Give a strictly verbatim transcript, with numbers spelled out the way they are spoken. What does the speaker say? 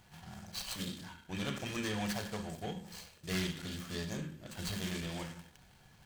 있습니다. 오늘은 본문 내용을 살펴보고 내일 그 이후에는 전체적인 내용을